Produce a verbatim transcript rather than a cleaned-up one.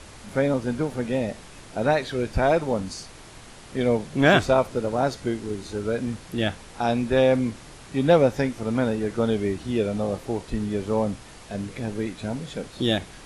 finals. And don't forget, I'd actually retired once, you know, yeah. just after the last book was uh, written. Yeah. And um, you never think for a minute you're going to be here another fourteen years on and heavyweight championships. Yeah.